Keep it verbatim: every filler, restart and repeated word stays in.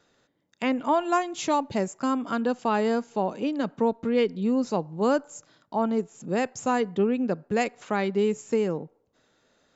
An online shop has come under fire for inappropriate use of words on its website during the Black Friday sale